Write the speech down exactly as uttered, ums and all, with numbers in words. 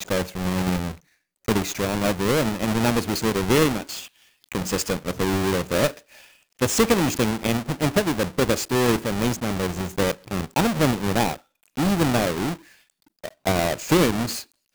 growth remaining pretty strong overall, and, and the numbers we saw are very much consistent with all of that. The second interesting, and, and probably the bigger story from these numbers, is that um, unemployment went up, even though uh, firms